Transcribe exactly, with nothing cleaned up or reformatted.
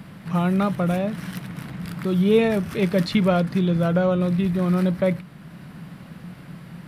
फाड़ना पड़ा है। तो ये एक अच्छी बात थी लज़ाडा वालों की कि उन्होंने पैक